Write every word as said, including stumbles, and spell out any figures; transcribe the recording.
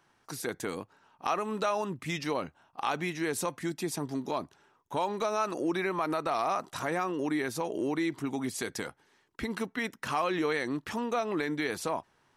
세트, 아름다운 비주얼 아비주에서 뷰티 상품권, 건강한 오리를 만나다 다향 오리에서 오리 불고기 세트, 핑크빛 가을 여행 평강랜드에서